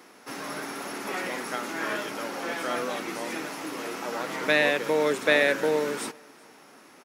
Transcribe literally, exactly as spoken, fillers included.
Bad boys, bad boys.